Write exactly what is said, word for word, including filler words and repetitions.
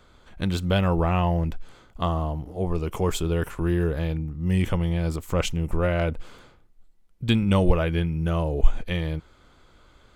and just been around um, over the course of their career. And me coming in as a fresh new grad, didn't know what I didn't know. And